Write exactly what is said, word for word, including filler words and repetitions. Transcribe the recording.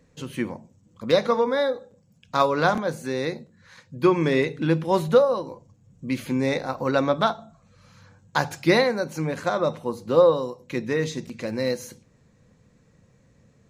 Chose suivante. Rabbi Yaakov Omer, Haolam hazeh domeh לפרוזדור בפני העולם הבא. עדכן עצמך בפרוזדור כדי שתיכנס